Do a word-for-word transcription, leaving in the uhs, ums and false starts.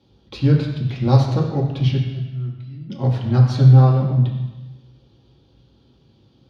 Fokussiert die Cluster optische Technologien auf nationale und